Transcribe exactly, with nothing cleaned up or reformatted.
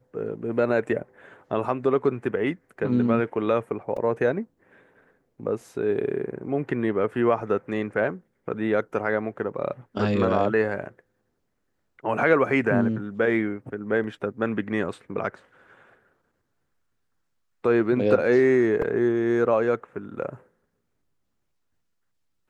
ببنات يعني. انا الحمد لله كنت بعيد، كان امم. دماغي كلها في الحوارات يعني. بس آه، ممكن يبقى في واحدة اتنين فاهم. فدي اكتر حاجة ممكن ابقى ندمان ايوه ايوه. عليها يعني. هو الحاجة الوحيدة يعني، في امم. الباقي في الباقي مش ندمان بجنيه اصلا، بالعكس. طيب انت بجد. ايه ايه رأيك في ال...